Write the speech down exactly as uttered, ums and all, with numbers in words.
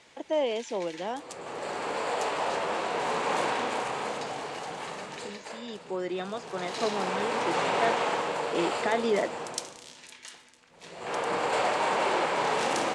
Parte de eso, ¿verdad? Sí, sí, podríamos poner como unas lucecitas eh, cálidas.